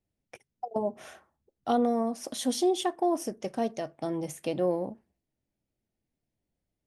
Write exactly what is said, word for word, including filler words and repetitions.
こうあの、そ初心者コースって書いてあったんですけど、